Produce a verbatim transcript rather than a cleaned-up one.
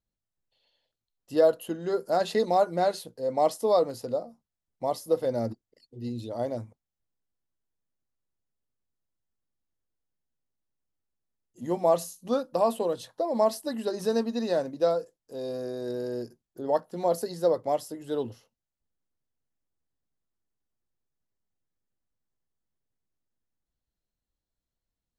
Diğer türlü her şey Mar Mars, e, Mars'ta var mesela. Mars'ta da fena değil deyince aynen. Yo, Marslı daha sonra çıktı ama Mars'ta da güzel izlenebilir yani. Bir daha e, vaktin varsa izle bak. Mars'ta güzel olur.